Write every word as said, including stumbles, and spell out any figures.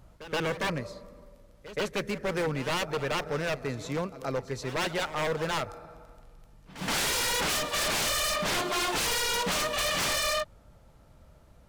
Pelotones. Este tipo de unidad deberá poner atención a lo que se vaya a ordenar.